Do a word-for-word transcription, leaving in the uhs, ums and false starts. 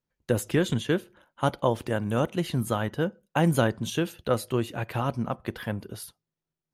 Das Kirchenschiff hat auf der nördlichen Seite ein Seitenschiff, das durch Arkaden abgetrennt ist.